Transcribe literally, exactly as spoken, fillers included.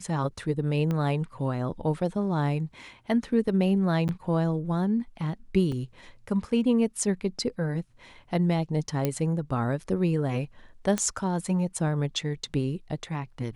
out through the mainline coil over the line and through the mainline coil one at B, completing its circuit to earth and magnetizing the bar of the relay, thus causing its armature to be attracted.